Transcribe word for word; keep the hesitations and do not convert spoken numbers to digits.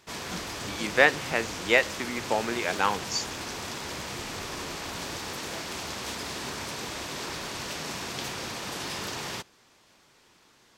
The event has yet to be formally announced.